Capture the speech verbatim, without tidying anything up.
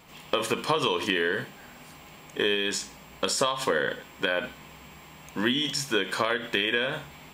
of the puzzle here is a software that reads the card data